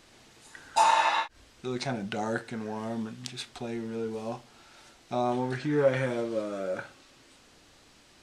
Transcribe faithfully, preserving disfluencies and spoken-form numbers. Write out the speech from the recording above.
Really kind of dark and warm and just play really well. Um, over here I have uh,